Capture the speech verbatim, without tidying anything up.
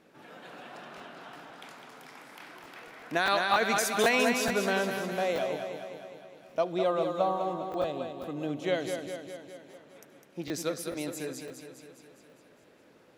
Now, I've explained to the man from Mayo that we are a long way from New Jersey. He just looks at me and says,